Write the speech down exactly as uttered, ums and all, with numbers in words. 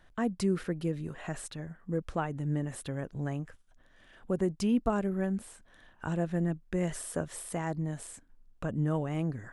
"I do forgive you, Hester," replied the minister at length, with a deep utterance out of an abyss of sadness, but no anger.